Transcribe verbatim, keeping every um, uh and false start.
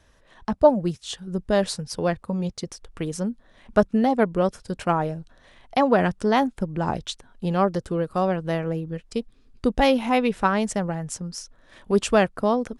upon which the persons were committed to prison, but never brought to trial, and were at length obliged, in order to recover their liberty, to pay heavy fines and ransoms, which were called